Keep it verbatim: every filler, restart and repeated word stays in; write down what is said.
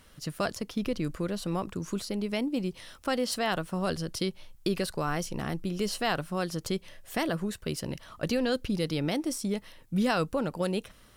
Til folk, så kigger de jo på dig, som om du er fuldstændig vanvittig, for det er svært at forholde sig til ikke at skulle eje sin egen bil. Det er svært at forholde sig til, falder huspriserne. Og det er jo noget, Peter Diamandis siger, vi har jo bund og grund ikke